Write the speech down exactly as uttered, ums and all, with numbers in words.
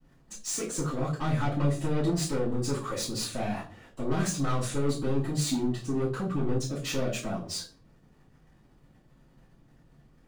Six o'clock I had my third instalment of Christmas fare, the last mouthfuls being consumed to the accompaniment of church bells.